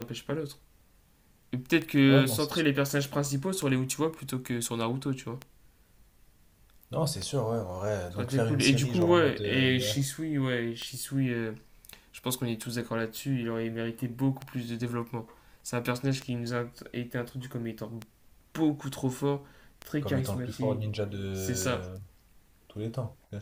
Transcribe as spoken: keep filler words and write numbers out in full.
n'empêche pas l'autre. Et peut-être que ouais, bon, centrer les personnages principaux sur les Uchiwa plutôt que sur Naruto, tu vois. Non, c'est sûr, ouais, en vrai. Donc faire cool. Une série, et du coup, ouais, de... et Shisui, ouais, Shisui, euh, je pense qu'on est tous d'accord là-dessus, il aurait mérité beaucoup plus de développement. C'est un personnage qui nous a été introduit comme étant beaucoup trop fort, très comme charismatique. Étant le plus fort ninja de c'est ça. Tous les temps.